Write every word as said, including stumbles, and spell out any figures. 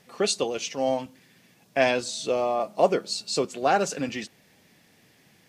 crystal as strong as uh, others. So it's lattice energies.